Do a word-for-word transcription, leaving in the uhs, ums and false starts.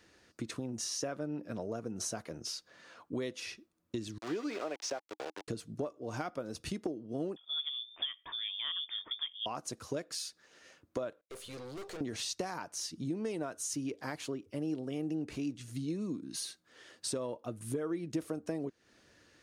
between seven and eleven seconds, which is really unacceptable, because what will happen is people won't lots of clicks, but if you look in your stats, you may not see actually any landing page views. So a very different thing.